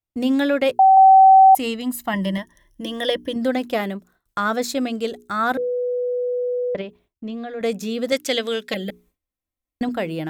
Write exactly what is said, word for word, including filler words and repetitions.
നിങ്ങളുടെ സേവിംഗ്സ് ഫണ്ടിന് നിങ്ങളെ പിന്തുണയ്ക്കാനും ആവശ്യമെങ്കിൽ ആറ് വരെ നിങ്ങളുടെ ജീവിതച്ചെലവുകൾക്കെല്ലാം കഴിയണം.